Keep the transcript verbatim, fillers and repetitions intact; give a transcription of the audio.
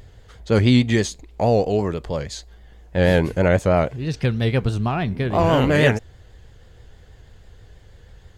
So he just all over the place. And and I thought... He just couldn't make up his mind, could he? Oh, man.